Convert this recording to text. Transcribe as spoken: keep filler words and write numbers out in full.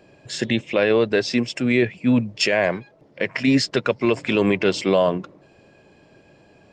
City flyover, there seems to be a huge jam, at least a couple of kilometers long.